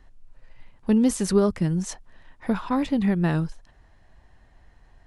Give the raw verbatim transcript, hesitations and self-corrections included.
when Missus Wilkins, her heart in her mouth,